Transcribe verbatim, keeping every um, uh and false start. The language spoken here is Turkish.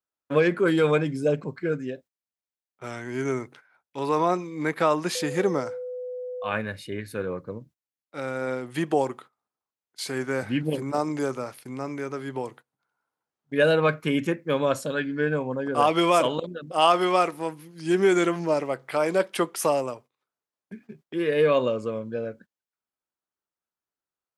Havaya koyuyorum, hani, güzel kokuyor diye. Aynen. O zaman ne kaldı? Şehir mi? Aynen, şehir söyle bakalım. Eee, Viborg. Şeyde, Viborg mu? Finlandiya'da. Finlandiya'da Viborg. Birader bak teyit etmiyorum ha, sana güveniyorum ona göre. Abi var. Sallamıyorum. Abi var. Bu yemin ederim var bak. Kaynak çok sağlam. İyi, eyvallah o zaman birader.